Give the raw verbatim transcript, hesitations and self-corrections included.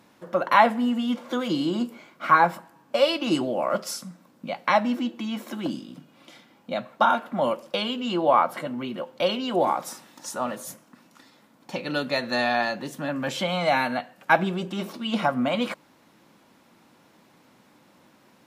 But I P v three have eighty watts. Yeah, I P v T three. Yeah, bulk mode, eighty watts can read eighty watts. So let's take a look at the this machine, and I P v T three have many